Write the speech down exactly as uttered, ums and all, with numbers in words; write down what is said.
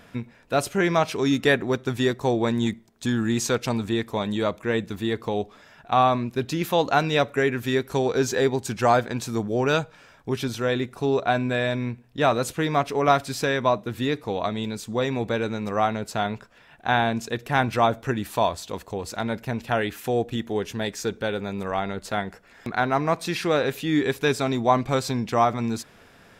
That's pretty much all you get with the vehicle when you do research on the vehicle and you upgrade the vehicle. Um, the default and the upgraded vehicle is able to drive into the water, which is really cool. And then, yeah, that's pretty much all I have to say about the vehicle. I mean, it's way more better than the Rhino tank, and it can drive pretty fast, of course, and it can carry four people, which makes it better than the Rhino tank. And I'm not too sure if you if there's only one person driving this.